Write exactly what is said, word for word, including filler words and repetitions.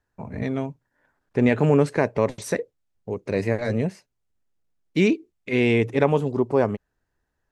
Bueno, tenía como unos catorce o trece años y eh, éramos un grupo de amigos.